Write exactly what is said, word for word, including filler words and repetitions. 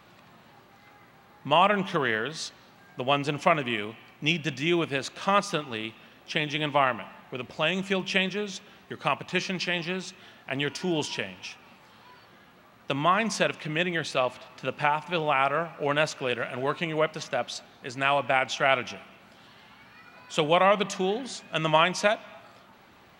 Modern careers, the ones in front of you, need to deal with this constantly changing environment, where the playing field changes, your competition changes, and your tools change. The mindset of committing yourself to the path of a ladder or an escalator and working your way up the steps is now a bad strategy. So what are the tools and the mindset?